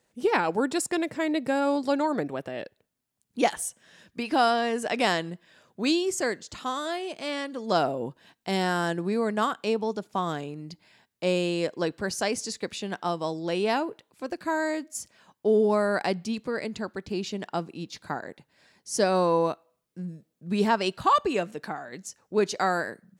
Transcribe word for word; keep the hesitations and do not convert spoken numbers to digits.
Yeah, we're just going to kind of go Lenormand with it. Yes, because again, we searched high and low and we were not able to find a like precise description of a layout for the cards or a deeper interpretation of each card. So we have a copy of the cards, which are